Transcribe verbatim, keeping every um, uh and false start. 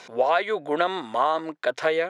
वायुगुणं मां कथय।